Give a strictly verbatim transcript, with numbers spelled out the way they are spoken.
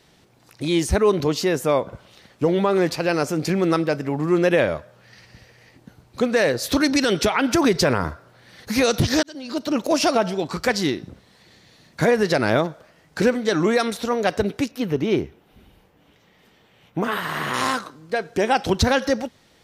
이 새로운 도시에서 욕망을 찾아 나선 젊은 남자들이 우르르 내려요. 근데 스토리빌은 저 안쪽에 있잖아. 그게 어떻게든 이것들을 꼬셔가지고 그까지 가야 되잖아요. 그러면 이제 루이 암스트롱 같은 삐끼들이 막 배가 도착할 때부터